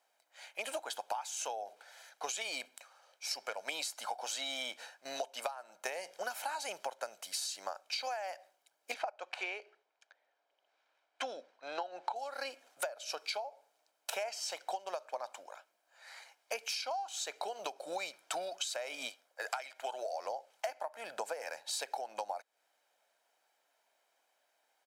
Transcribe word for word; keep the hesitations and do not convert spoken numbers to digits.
In tutto questo passo così superomistico, così motivante, una frase importantissima, cioè il fatto che tu non corri verso ciò che è secondo la tua natura, e ciò secondo cui tu sei, eh, hai il tuo ruolo, è proprio il dovere, secondo Mark.